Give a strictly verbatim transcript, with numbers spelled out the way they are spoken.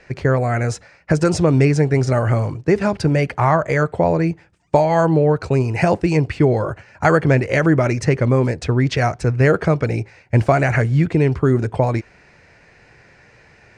the Carolinas has done some amazing things in our home. They've helped to make our air quality far more clean, healthy, and pure. I recommend everybody take a moment to reach out to their company and find out how you can improve the quality